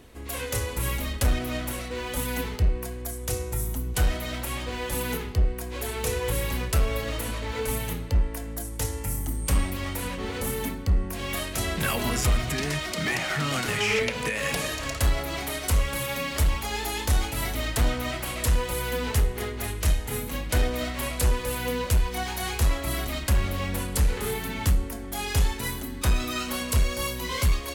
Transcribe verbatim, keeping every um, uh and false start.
نوازنده مهران شیردل.